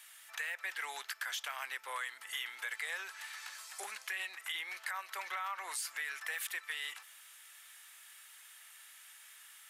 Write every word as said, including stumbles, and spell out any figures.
Der bedroht Kastanienbäume im Bergell und dann im Kanton Glarus, weil die F D P